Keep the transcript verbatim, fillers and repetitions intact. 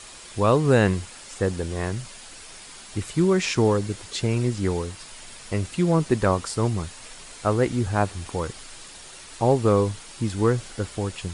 "Well then," said the man, "if you are sure that the chain is yours, and if you want the dog so much, I'll let you have him for it, although he's worth a fortune."